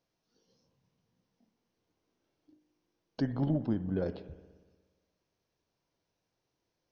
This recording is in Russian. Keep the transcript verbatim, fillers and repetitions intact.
ты глупый блядь